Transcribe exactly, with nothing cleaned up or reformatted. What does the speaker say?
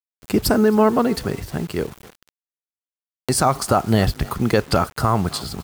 Keep sending more money to me. Thank you. Socks dot net. They couldn't get .com, which is